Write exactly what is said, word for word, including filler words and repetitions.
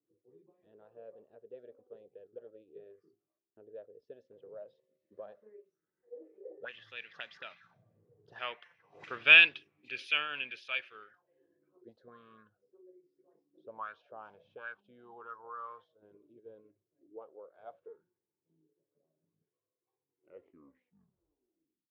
and I have an affidavit of complaint that literally is not exactly a citizen's arrest, but legislative type stuff to help prevent, discern, and decipher between somebody's trying to shaft you or whatever else, and even what we're after. Accuracy.